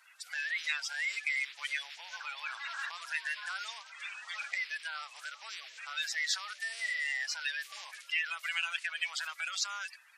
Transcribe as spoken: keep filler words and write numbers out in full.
pedriñas ahí que impuñó un poco, pero bueno, vamos a intentarlo e intentar hacer podio. A ver si hay sorte, eh, sale Beto. Que es la primera vez que venimos en La Perosa.